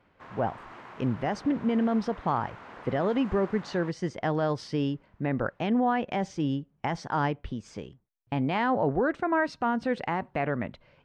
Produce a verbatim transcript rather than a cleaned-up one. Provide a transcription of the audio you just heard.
wealth. Investment minimums apply. Fidelity Brokerage Services, L L C, member N Y S E, S I P C. And now a word from our sponsors at Betterment.